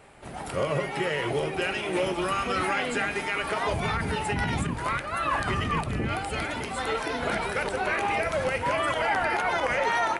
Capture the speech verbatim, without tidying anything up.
Okay, well, Denny rolls around to the right side. He got a couple of blockers. He makes a cut. Can he get to the outside? He's still back. Cuts it back the other way. Comes it back the other way.